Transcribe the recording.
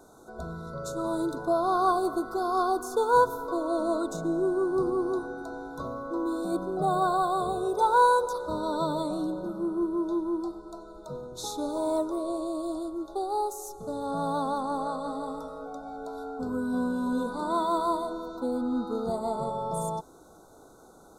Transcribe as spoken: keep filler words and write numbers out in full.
Joined by the gods of fortune, midnight and high noon, sharing the sky, we have been blessed.